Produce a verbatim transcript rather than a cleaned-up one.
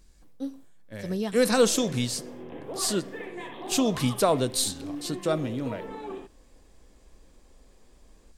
嗯，怎么样？因为它的树皮是是树皮造的纸啊，是专门用来